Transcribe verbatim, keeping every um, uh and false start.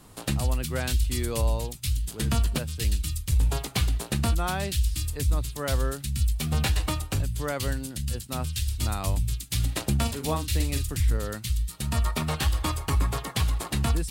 I want to grant you all with his blessing. Tonight is not forever, and forever is not now. But one thing is for sure.